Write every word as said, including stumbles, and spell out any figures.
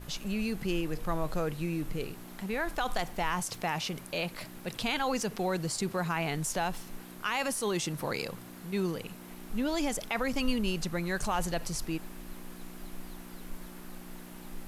U U P with promo code U U P. Have you ever felt that fast fashion ick, but can't always afford the super high-end stuff? I have a solution for you. Nuuly. Nuuly has everything you need to bring your closet up to speed.